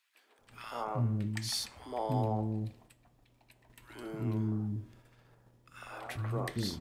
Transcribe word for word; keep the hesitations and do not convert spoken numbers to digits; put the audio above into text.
Um, small room. Uh, drums.